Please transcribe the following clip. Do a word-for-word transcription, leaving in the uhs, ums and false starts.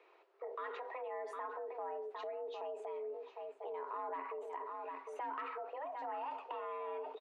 entrepreneur, self-employed, dream chasing, you know, all that kind of stuff. So I hope you enjoy it, and